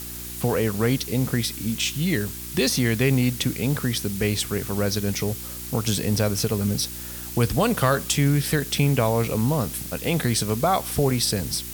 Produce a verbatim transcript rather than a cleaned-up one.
for a rate increase each year. This year, they need to increase the base rate for residential, which is inside the city limits, with one cart to thirteen dollars a month, an increase of about forty cents.